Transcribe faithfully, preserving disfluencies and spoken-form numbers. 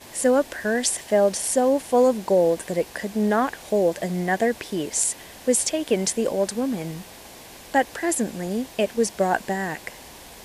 So a purse filled so full of gold that it could not hold another piece was taken to the old woman, but presently it was brought back.